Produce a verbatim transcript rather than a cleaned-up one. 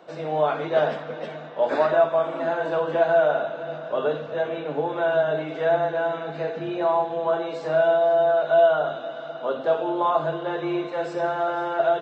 واحدة وخلق منها زوجها وبث منهما رجالا كثيرا ونساء واتقوا الله الذي تساءل